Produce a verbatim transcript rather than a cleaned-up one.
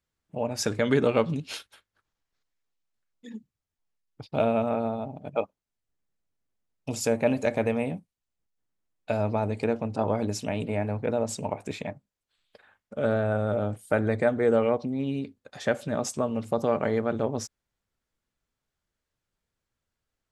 هو نفس اللي كان بيدرّبني. ف بُص، هي كانت أكاديمية. آآ بعد كده كنت هاروح الإسماعيلي يعني وكده، بس ما رُحتش يعني. آآ فاللي كان بيدرّبني شافني أصلًا من فترة قريّبة، اللي هو بص